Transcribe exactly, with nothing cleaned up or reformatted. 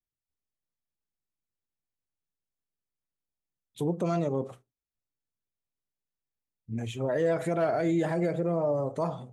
ظبوط تمانية برضه. ماشي، هو اي اخرها، اي حاجة اخرها طه.